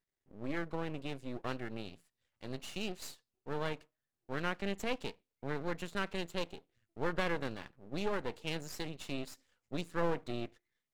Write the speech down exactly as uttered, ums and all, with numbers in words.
we're going to give you underneath. And the Chiefs were like, we're not going to take it. We're, we're just not going to take it. We're better than that. We are the Kansas City Chiefs. We throw it deep.